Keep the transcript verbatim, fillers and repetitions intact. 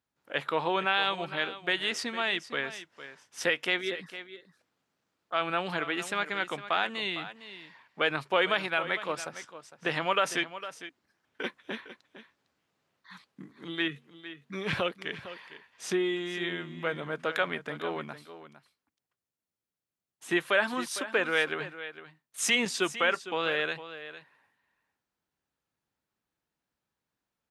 Escojo una Escojo mujer una bellísima, mujer bellísima y pues, y pues sé que bien, a una mujer a una bellísima mujer que me bellísima acompañe, que me acompañe y, y bueno, puedo bueno, imaginarme, puedo imaginarme cosas. cosas. Dejémoslo así. Dejémoslo así. Listo. Listo. Okay. Okay. Sí, sí, bueno, me toca bueno, a mí, tengo, a mí una. tengo una. Si fueras si un, fueras superhéroe, un superhéroe sin superpoderes, superpoder,